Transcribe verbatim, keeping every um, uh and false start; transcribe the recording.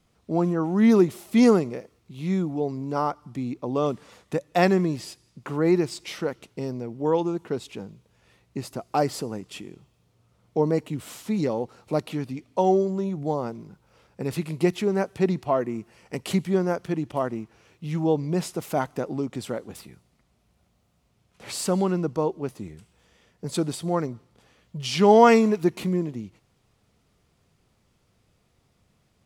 when you're really feeling it, you will not be alone. The enemy's greatest trick in the world of the Christian is to isolate you or make you feel like you're the only one. And if he can get you in that pity party and keep you in that pity party, you will miss the fact that Luke is right with you. There's someone in the boat with you. And so this morning, join the community.